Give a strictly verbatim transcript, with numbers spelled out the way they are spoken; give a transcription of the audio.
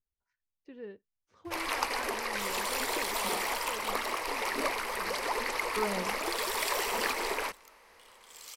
就是催大家的那个年终岁数。对。